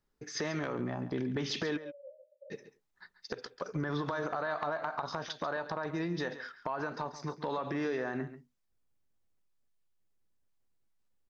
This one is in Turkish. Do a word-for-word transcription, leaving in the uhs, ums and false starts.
sevmiyorum yani. Hiç belli işte mevzu bahis araya, araya arkadaşlıkla araya para girince bazen tatsızlık da olabiliyor yani.